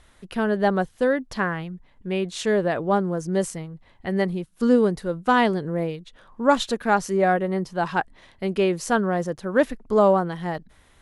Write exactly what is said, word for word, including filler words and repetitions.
He counted them a third time, made sure that one was missing, and then he flew into a violent rage, rushed across the yard and into the hut, and gave Sunrise a terrific blow on the head.